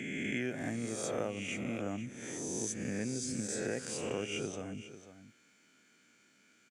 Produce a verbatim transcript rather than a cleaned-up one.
eingefahrenen Ungarn mussten mindestens sechs Deutsche sein.